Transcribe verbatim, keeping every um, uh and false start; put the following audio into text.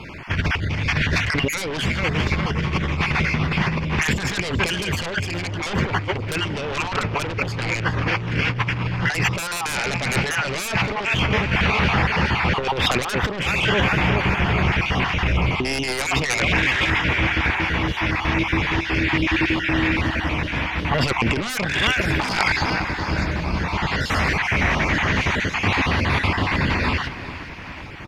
Este es el Hotel del Sol, si no me equivoco, hotel donde no recuerdo precisamente. Ahí está la panadería Albatros, los Albatros, y vamos a ver. Vamos a continuar.